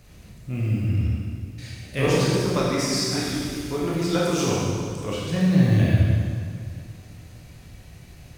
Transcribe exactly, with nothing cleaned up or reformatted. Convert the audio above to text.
Πρόσεξε τις απαντήσεις, μπορεί να βγεις λάθος ζώο. Ναι, ναι, ναι.